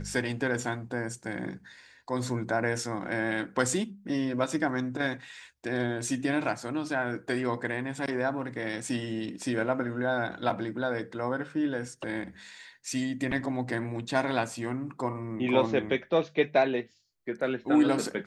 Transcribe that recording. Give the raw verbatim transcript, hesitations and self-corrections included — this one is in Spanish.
Sería interesante este, consultar eso. Eh, pues sí, y básicamente te- sí tienes razón, o sea, te digo, creen esa idea porque si, si ves la película, la película de Cloverfield, este, sí tiene como que mucha relación con, ¿Y los con, efectos qué tales? ¿Qué tal están uy, los los efectos?